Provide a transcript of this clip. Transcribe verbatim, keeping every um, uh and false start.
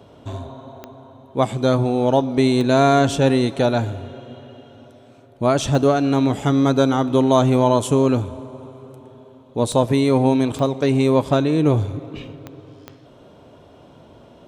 وحده ربي لا شريك له، وأشهد أن محمدًا عبد الله ورسوله وصفيه من خلقه وخليله،